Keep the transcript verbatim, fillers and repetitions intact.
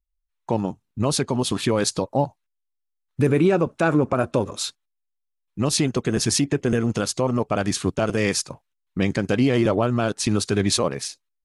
¿Cómo? No sé cómo surgió esto. Oh. Debería adoptarlo para todos. No siento que necesite tener un trastorno para disfrutar de esto. Me encantaría ir a Walmart sin los televisores.